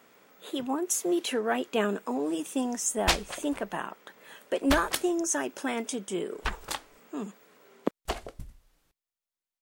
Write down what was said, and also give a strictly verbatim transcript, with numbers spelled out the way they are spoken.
He wants me to write down only things that I think about, but not things I plan to do. Hmm.